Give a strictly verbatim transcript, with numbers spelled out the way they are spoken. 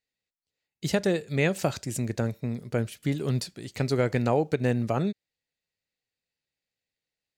Ich hatte mehrfach diesen Gedanken beim Spiel und ich kann sogar genau benennen, wann.